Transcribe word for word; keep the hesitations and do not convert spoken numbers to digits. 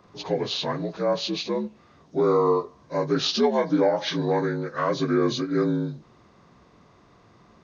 what's called a simulcast system, where uh, they still have the auction running as it is in